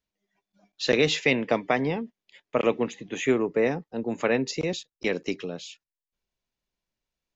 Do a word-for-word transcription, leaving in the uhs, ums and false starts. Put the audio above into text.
Segueix fent campanya per la Constitució Europea en conferències i articles.